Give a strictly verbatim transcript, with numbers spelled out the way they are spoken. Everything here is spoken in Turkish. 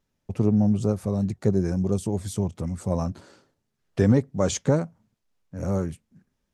Oturmamıza falan dikkat edelim. Burası ofis ortamı falan demek başka. Ya